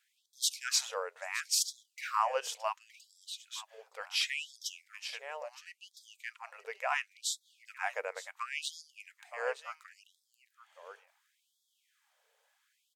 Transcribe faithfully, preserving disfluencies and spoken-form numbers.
These classes are advanced, college-level classes. They're changing and should only be taken under the guidance of academic advisors and a parent or guardian.